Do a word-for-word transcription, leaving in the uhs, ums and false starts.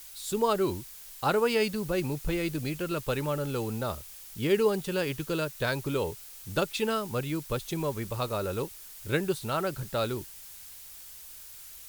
సుమారు అరవై ఐదు బై ముప్పై ఐదు మీటర్ల పరిమాణంలో ఉన్న ఏడు అంచెల ఇటుకల ట్యాంకులో దక్షిణ మరియు పశ్చిమ విభాగాలలో రెండు స్నానఘట్టాలు